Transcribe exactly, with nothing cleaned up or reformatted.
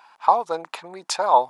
How then can we tell